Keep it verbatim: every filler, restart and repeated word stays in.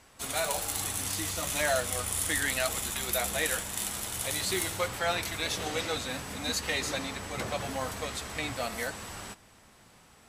The metal, you can see some there, and we're figuring out what to do with that later. And you see we put fairly traditional windows in. In this case, I need to put a couple more coats of paint on here.